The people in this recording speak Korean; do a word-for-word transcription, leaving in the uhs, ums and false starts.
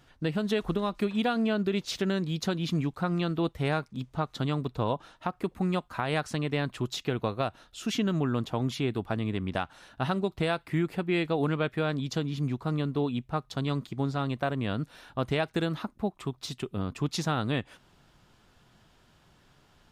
네, 현재 고등학교 일 학년들이 치르는 이천이십육 학년도 대학 입학 전형부터 학교폭력 가해 학생에 대한 조치 결과가 수시는 물론 정시에도 반영이 됩니다. 한국대학교육협의회가 오늘 발표한 이천이십육 학년도 입학 전형 기본사항에 따르면 대학들은 학폭 조치, 조치 사항을